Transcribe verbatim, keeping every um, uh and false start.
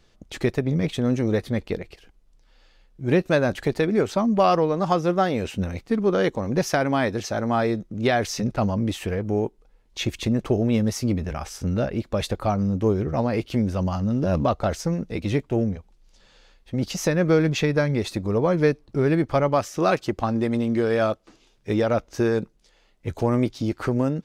tüketebilmek için önce üretmek gerekir. Üretmeden tüketebiliyorsan var olanı hazırdan yiyorsun demektir. Bu da ekonomide sermayedir. Sermaye yersin tamam bir süre. Bu çiftçinin tohumu yemesi gibidir aslında. İlk başta karnını doyurur ama ekim zamanında bakarsın ekecek tohum yok. Şimdi iki sene böyle bir şeyden geçti global ve öyle bir para bastılar ki pandeminin göğe yarattığı ekonomik yıkımın